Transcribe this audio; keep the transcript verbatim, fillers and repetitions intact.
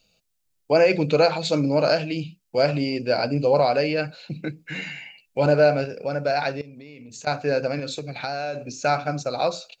وانا ايه كنت رايح اصلا من ورا اهلي، واهلي ده قاعدين يدوروا عليا. وانا بقى وانا بقى قاعد ايه من الساعه تمانية الصبح لحد الساعه خمسة العصر.